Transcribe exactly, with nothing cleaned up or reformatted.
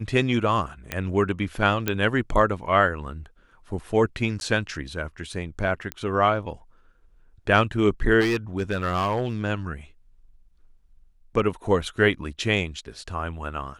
continued on and were to be found in every part of Ireland for fourteen centuries after Saint Patrick's arrival, down to a period within our own memory, but of course greatly changed as time went on.